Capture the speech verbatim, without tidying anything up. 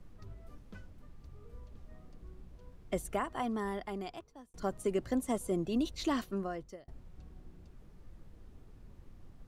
Es gab einmal eine etwas trotzige Prinzessin, die nicht schlafen wollte.